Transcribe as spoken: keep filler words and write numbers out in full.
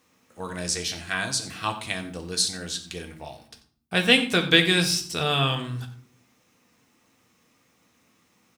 organization has, and how can the listeners get involved? I think the biggest um,